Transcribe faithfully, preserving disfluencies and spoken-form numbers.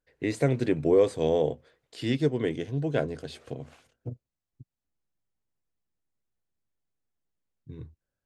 일상들이 모여서 길게 보면 이게 행복이 아닐까 싶어. 음.